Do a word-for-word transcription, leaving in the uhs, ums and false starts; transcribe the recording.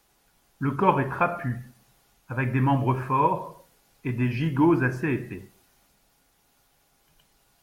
Le corps est trapu, avec des membres forts et des gigots assez épais.